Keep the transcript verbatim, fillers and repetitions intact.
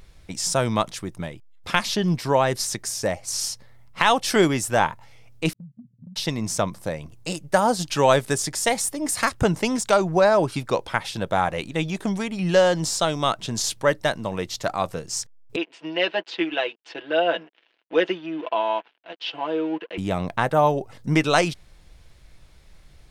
It's so much with me. Passion drives success. How true is that? If you're passionate in something, it does drive the success. Things happen. Things go well if you've got passion about it. You know, you can really learn so much and spread that knowledge to others. It's never too late to learn. Whether you are a child, a young adult, middle-aged,